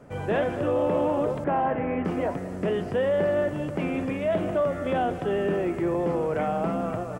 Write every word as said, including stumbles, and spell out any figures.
De sus caricias el sentimiento me hace llorar.